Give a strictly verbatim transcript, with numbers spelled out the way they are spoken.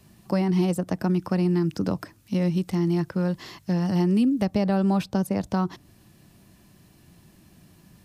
olyan helyzetek, amikor én nem tudok hitel nélkül lenni, de például most azért a